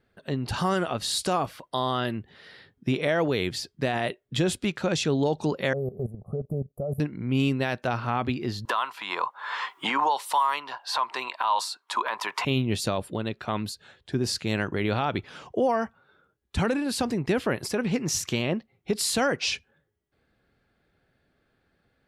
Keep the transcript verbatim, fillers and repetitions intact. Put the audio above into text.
a ton of stuff on the airwaves that just because your local area is encrypted doesn't mean that the hobby is done for you. You will find something else to entertain yourself when it comes to the scanner radio hobby. Or turn it into something different. Instead of hitting scan, hit search.